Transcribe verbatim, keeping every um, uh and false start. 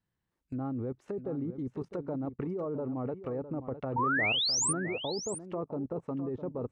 ನಾನು ವೆಬ್ಸೈಟಲ್ಲಿ ಈ ಪುಸ್ತಕನ ಪ್ರೀ ಆರ್ಡರ್ ಮಾಡೋಕ್ಕೆ ಪ್ರಯತ್ನ ಪಟ್ಟಾಗಲಿಲ್ಲ ನನಗೆ ಔಟ್ ಆಫ್ ಸ್ಟಾಕ್ ಅಂತ ಸಂದೇಶ ಬರ್ತದೆ.